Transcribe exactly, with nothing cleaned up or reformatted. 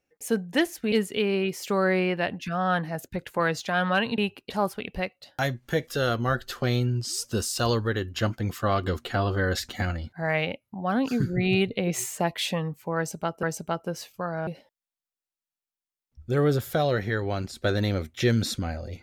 So this week is a story that John has picked for us. John, why don't you tell us what you picked? I picked uh, Mark Twain's The Celebrated Jumping Frog of Calaveras County. All right. Why don't you read a section for us about this, about this frog? There was a feller here once by the name of Jim Smiley.